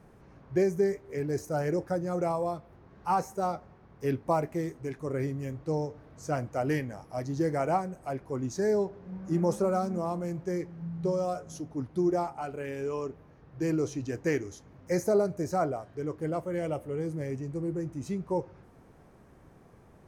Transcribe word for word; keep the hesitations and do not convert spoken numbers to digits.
desde el estadero Caña Brava hasta el parque del corregimiento Santa Elena. Allí llegarán al Coliseo y mostrarán nuevamente toda su cultura alrededor de los silleteros. Esta es la antesala de lo que es la Feria de las Flores Medellín dos mil veinticinco.